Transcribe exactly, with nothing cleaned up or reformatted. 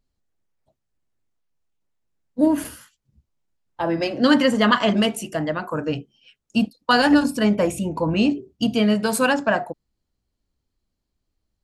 Uf, a mí me... No, mentira, se llama el Mexican, ya me acordé. Y tú pagas los treinta y cinco mil y tienes dos horas para comer.